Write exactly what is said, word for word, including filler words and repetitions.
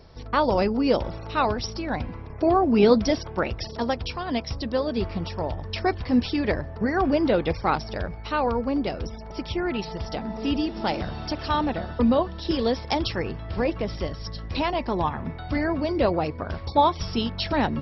alloy wheels, power steering, four-wheel disc brakes, electronic stability control, trip computer, rear window defroster, power windows, security system, C D player, tachometer, remote keyless entry, brake assist, panic alarm, rear window wiper, cloth seat trim,